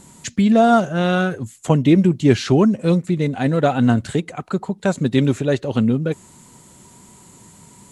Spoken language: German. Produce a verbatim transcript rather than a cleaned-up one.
Spieler, äh, von dem du dir schon irgendwie den ein oder anderen Trick abgeguckt hast, mit dem du vielleicht auch in Nürnberg